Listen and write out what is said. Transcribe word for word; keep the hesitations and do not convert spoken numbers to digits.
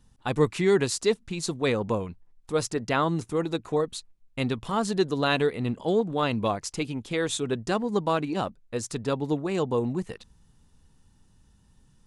I procured a stiff piece of whalebone, thrust it down the throat of the corpse, and deposited the latter in an old wine box, taking care so to double the body up as to double the whalebone with it.